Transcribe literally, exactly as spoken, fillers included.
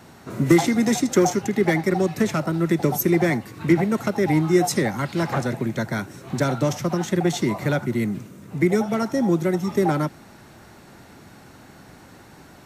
দেশি বিদেশি চৌষট্টিটি ব্যাংকের মধ্যে সাতান্নটি তফসিলি ব্যাংক বিভিন্ন খাতে ঋণ দিয়েছে আট লাখ হাজার কোটি টাকা, যার দশ শতাংশের বেশি খেলাপি ঋণ। বিনিয়োগ বাড়াতে মুদ্রানীতিতে নানা